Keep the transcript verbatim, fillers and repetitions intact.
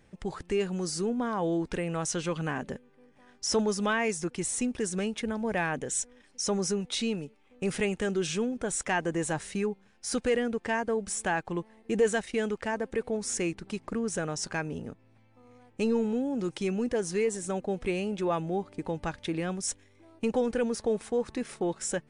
por termos uma a outra em nossa jornada. Somos mais do que simplesmente namoradas. Somos um time, enfrentando juntas cada desafio, superando cada obstáculo e desafiando cada preconceito que cruza nosso caminho. Em um mundo que muitas vezes não compreende o amor que compartilhamos, encontramos conforto e força